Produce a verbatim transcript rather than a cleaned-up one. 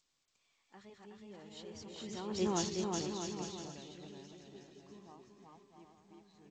Arrêté chez son cousin,